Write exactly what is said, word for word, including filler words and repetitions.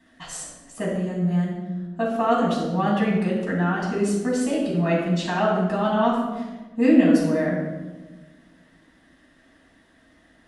Yes, said the young man. A father's a wandering good for naught who's forsaken wife and child and gone off who knows where.